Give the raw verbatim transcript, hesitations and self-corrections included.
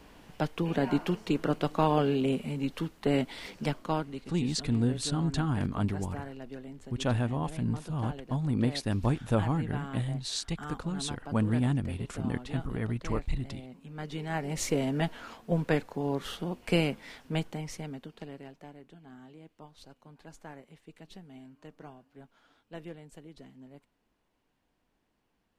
di tutti I protocolli e di tutti gli accordi che Fleas can live some time underwater, which I have often thought only makes them bite the harder and stick the closer when reanimated from their temporary torpidity. Immaginare insieme un percorso che metta insieme tutte le realtà regionali e possa contrastare efficacemente proprio la violenza di genere.